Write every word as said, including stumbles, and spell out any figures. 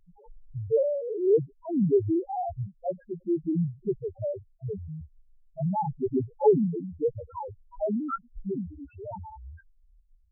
They, under the arm, executing difficult things, and that which is only difficult, are not truly wrong.